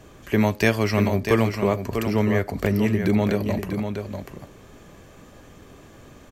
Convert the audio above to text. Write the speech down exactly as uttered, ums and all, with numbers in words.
Complémentaires rejoindront Pôle emploi pour toujours mieux accompagner les demandeurs d'emploi.